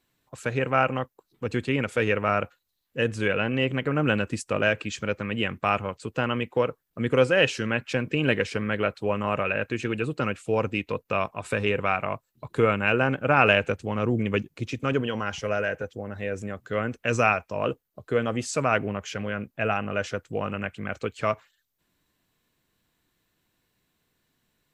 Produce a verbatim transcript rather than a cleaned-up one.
a Fehérvárnak, vagy hogyha én a Fehérvár edzője lennék, nekem nem lenne tiszta a lelkiismeretem egy ilyen párharc után, amikor, amikor az első meccsen ténylegesen meg lett volna arra a lehetőség, hogy azután, hogy fordította a Fehérvár a, a Köln ellen, rá lehetett volna rúgni, vagy kicsit nagyobb nyomás alá lehetett volna helyezni a Kölnt, ezáltal a Köln a visszavágónak sem olyan elánnal esett volna neki, mert hogyha